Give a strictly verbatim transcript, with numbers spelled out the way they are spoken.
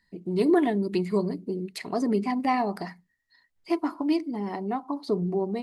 Nếu mà là người bình thường ấy thì chẳng bao giờ mình tham gia vào cả. Thế mà không biết là nó có dùng bùa mê